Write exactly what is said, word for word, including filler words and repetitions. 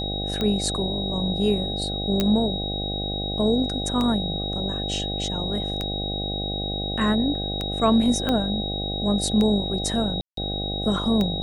threescore long years or more, old time the latch shall lift, and from his urn once more return the home